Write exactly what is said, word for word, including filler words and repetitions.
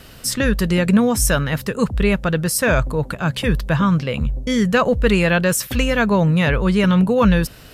Slutdiagnosen efter upprepade besök och akutbehandling. Ida opererades flera gånger och genomgår nu